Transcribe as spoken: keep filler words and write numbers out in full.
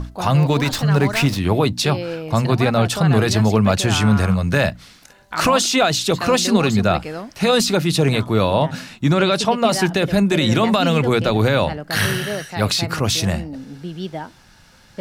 광고 뒤 첫 노래 퀴즈 요거 있죠. 예, 광고 뒤에 나올 첫 노래 제목을 맞춰주시면 되는 건데 크러쉬 아시죠? 크러쉬 노래입니다. 태연 씨가 피처링했고요. 이 노래가 처음 나왔을 때 팬들이 이런 반응을 보였다고 해요. 역시 크러쉬네.